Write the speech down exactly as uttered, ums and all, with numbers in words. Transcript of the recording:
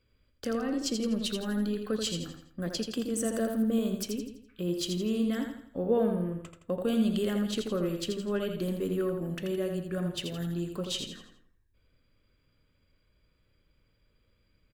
Tewali kiri mu kiwandiiko kino nga kikkiriza gavumenti, ekibiina oba omuntu okwenyigira mu kikolwa ekivvoola eddembe ly'obuntu eriragiddwa mu kiwandiiko kino.